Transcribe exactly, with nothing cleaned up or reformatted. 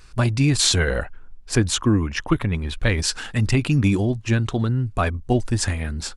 "My dear sir," said Scrooge, quickening his pace, and taking the old gentleman by both his hands,